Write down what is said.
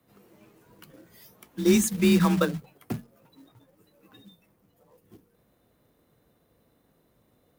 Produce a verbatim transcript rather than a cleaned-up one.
Please be humble.